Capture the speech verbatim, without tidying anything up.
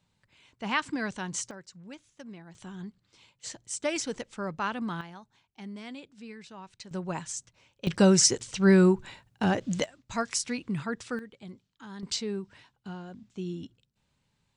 The half marathon starts with the marathon, stays with it for about a mile, and then it veers off to the west. It goes through uh, the Park Street in Hartford and onto uh, the